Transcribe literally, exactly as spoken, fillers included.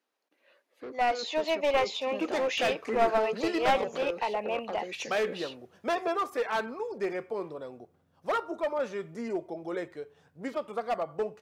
La surrévélation du rocher peut avoir été réalisée à la même date. Mais maintenant, c'est à nous de répondre. Voilà pourquoi moi je dis aux Congolais que Biso Tozaka va bon